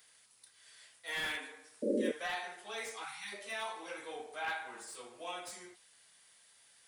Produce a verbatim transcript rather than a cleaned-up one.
And get back in place. On head count, we're going to go backwards. So one, two,